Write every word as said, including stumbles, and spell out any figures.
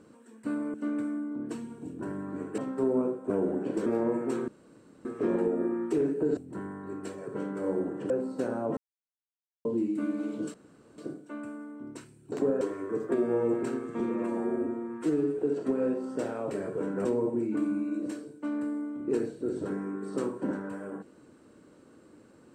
It's the same sometimes.